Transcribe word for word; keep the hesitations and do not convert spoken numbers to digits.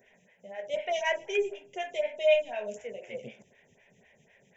ya teh peng aunty 跟 teh peng I will say like that